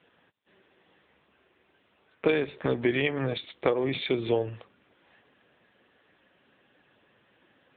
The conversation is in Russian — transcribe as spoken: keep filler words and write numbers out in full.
Тест на беременность, второй сезон.